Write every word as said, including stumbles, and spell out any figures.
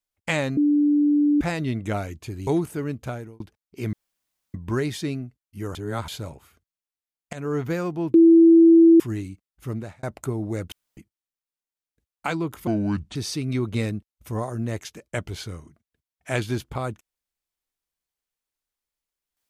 and companion guide to the both are entitled Embracing Yourself and are available free from the HAPCO website. I look forward to seeing you again for our next episode, as this podcast